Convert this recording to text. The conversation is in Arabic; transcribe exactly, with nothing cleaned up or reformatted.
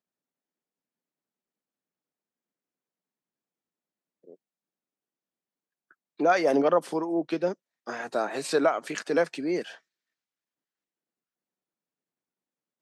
لأ، يعني جرّب فروقه كده، هتحس لأ، في اختلاف كبير.